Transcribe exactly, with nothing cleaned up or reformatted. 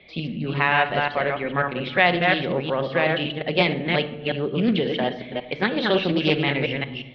you, you have as part of your marketing strategy, your overall strategy. Again, like you, you just said, it's not your social media manager